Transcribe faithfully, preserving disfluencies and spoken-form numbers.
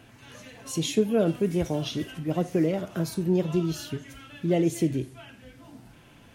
Ses cheveux un peu dérangés lui rappelèrent un souvenir délicieux. Il allait céder.